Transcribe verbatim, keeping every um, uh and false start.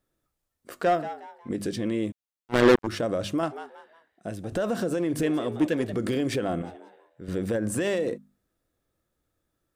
מפקר, מצד שני מלא בושה ואשמה. אז בתווך הזה נמצאים מרבית המתבגרים שלנו, ו- ועל זה